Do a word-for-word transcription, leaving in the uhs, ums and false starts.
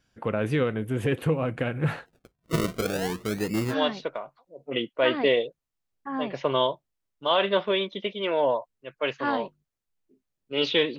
decoración, entonces todo bacano.それ、それでにじゅう、友達とか、やっぱりいっぱいいはい。て、なんはい。かその、周りの雰囲気的にも、やっぱりそはい。の、年収